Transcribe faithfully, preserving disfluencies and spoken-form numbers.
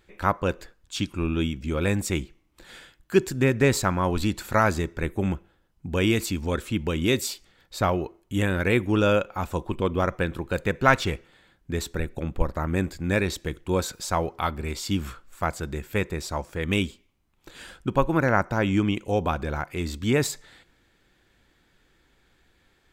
capăt ciclului violenței. Cât de des am auzit fraze precum băieții vor fi băieți sau e în regulă, a făcut-o doar pentru că te place, despre comportament nerespectuos sau agresiv față de fete sau femei. După cum relata Yumi Oba de la S B S,